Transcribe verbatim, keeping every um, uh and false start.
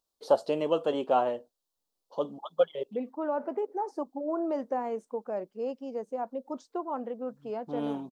Sustainable तरीका है, बहुत बहुत बढ़िया। बिल्कुल, और पता है इतना सुकून मिलता है इसको करके कि जैसे आपने कुछ तो कंट्रीब्यूट किया, चलो